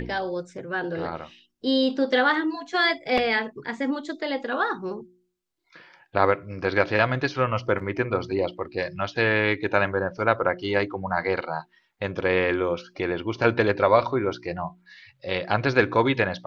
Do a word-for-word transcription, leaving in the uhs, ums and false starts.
o observándola. Claro. ¿Y tú trabajas mucho, eh, haces mucho teletrabajo? La ver- desgraciadamente solo nos permiten dos días, porque no sé qué tal en Venezuela, pero aquí hay como una guerra entre los que les gusta el teletrabajo y los que no. Eh, antes del COVID en España